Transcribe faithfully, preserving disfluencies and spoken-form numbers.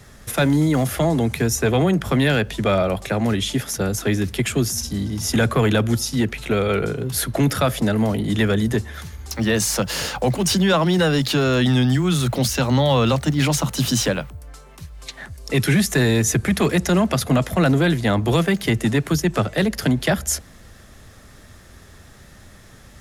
famille, enfants, donc c'est vraiment une première. Et puis bah alors clairement les chiffres ça, ça risque d'être quelque chose si, si l'accord il aboutit et puis que le, ce contrat finalement il est validé. Yes. On continue Armin avec une news concernant l'intelligence artificielle. Et tout juste, c'est plutôt étonnant parce qu'on apprend la nouvelle via un brevet qui a été déposé par Electronic Arts.